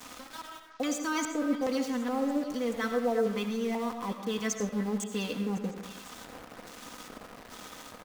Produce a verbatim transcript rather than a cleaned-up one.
Esto es Territorio Sonoro. Les damos la bienvenida a aquellas personas que nos escuchan.